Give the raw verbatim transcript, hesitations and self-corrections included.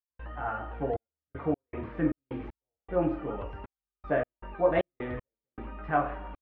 uh, for recording symphony film scores. So what they do is tell